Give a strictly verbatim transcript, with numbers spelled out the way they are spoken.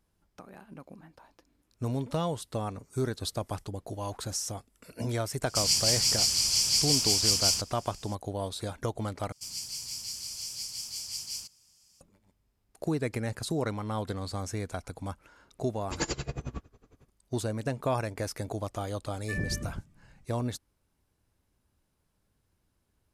ja dokumentointi? No mun tausta on yritystapahtumakuvauksessa ja sitä kautta ehkä tuntuu siltä, että tapahtumakuvaus ja dokumentaari kuitenkin ehkä suurimman nautinnon saan siitä, että kun mä kuvaan, useimmiten kahden kesken kuvataan jotain ihmistä ja onnistuu